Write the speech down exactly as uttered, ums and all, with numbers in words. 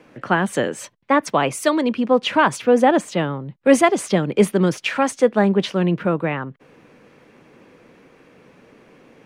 classes. That's why so many people trust Rosetta Stone. Rosetta Stone is the most trusted language learning program.